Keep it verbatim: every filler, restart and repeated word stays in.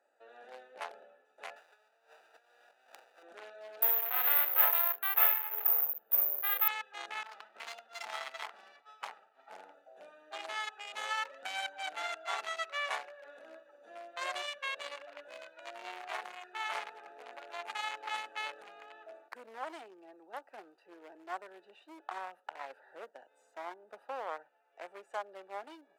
Good morning and welcome to another edition of I've Heard That Song Before. Every Sunday morning,